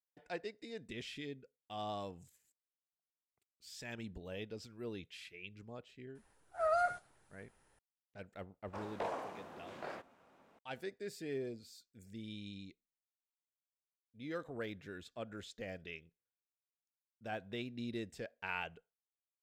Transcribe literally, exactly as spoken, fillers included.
I think the addition of Sammy Blais doesn't really change much here, right? I, I, I really don't think it does. I think this is the New York Rangers understanding that they needed to add